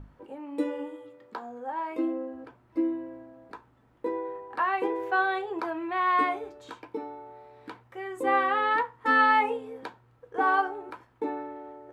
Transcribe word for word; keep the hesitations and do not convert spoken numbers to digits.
You need a light. I'd find a match, 'cause I, I love